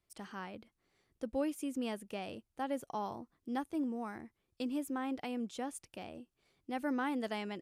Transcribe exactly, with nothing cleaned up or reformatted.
to hide. The boy sees me as gay, that is all, nothing more. In his mind I am just gay. Never mind that I am an